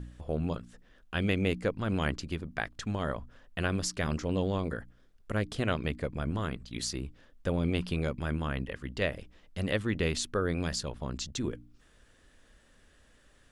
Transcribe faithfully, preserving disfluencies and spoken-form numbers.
a whole month. I may make up my mind to give it back tomorrow, and I'm a scoundrel no longer. But I cannot make up my mind, you see, though I'm making up my mind every day, and every day spurring myself on to do it.